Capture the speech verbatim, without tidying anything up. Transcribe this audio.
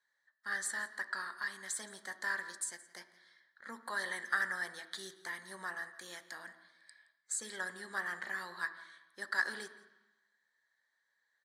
vaan saattakaa aina se, mitä tarvitsette, rukoillen, anoen ja kiittäen Jumalan tietoon. Silloin Jumalan rauha, joka ylittää